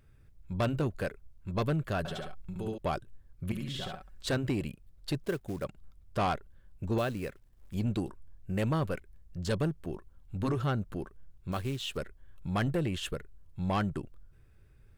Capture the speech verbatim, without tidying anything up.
பந்தவ்கர், பவன்காஜா, போபால், விதிஷா, சந்தேரி, சித்ரகூடம், தார், குவாலியர், இந்தூர், நெமாவர், ஜபல்பூர், புர்ஹான்பூர், மகேஷ்வர், மண்டலேஸ்வர், மாண்டு.